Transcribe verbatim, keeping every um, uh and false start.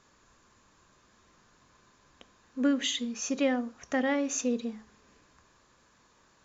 бывшие сериал вторая серия